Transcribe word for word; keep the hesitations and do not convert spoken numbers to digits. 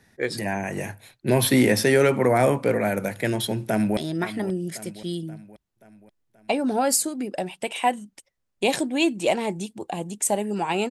Ese. Ya, ya. No, sí, ese yo lo he probado, pero la verdad es que no son tan buenos. يعني ما احنا مستكفين. ايوه، ما هو السوق بيبقى محتاج حد ياخد ويدي. انا هديك هديك سلبي معين،